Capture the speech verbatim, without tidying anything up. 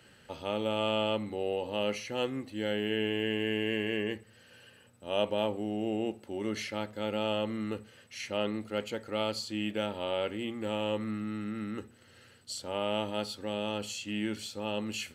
Ahala moha shantyaye Abahu purushakaram Shankrachakrasidaharinam Sahasra shirsam